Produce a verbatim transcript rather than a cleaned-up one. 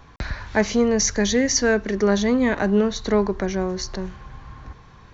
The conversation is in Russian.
афина скажи свое предложение одно строго пожалуйста